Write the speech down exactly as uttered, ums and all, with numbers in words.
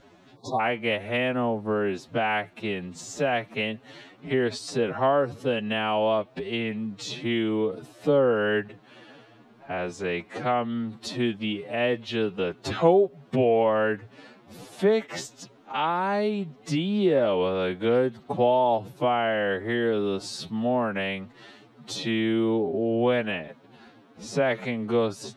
Tiger Hanover is back in second. Here's Siddhartha now up into third as they come to the edge of the tote board. Fixed Idea with a good qualifier here this morning to win it. Second goes to